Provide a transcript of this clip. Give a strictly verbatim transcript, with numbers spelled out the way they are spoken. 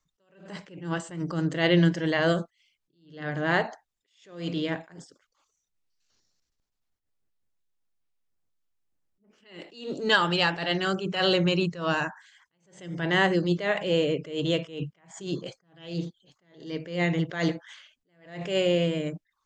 tortas que no vas a encontrar en otro lado. Y la verdad, yo iría al sur. Eh, Y no, mira, para no quitarle mérito a, a esas empanadas de humita, eh, te diría que casi están ahí, están- le pegan el palo. La verdad que